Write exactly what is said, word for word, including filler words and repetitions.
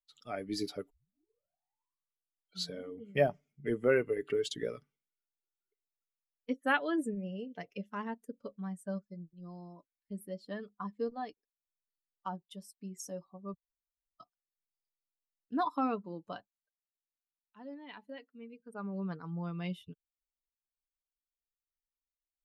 I visit her. So yeah, we're very, very close together. If that was me, like if I had to put myself in your position, I feel like I'd just be so horrible. Not horrible, but I don't know. I feel like maybe because I'm a woman, I'm more emotional.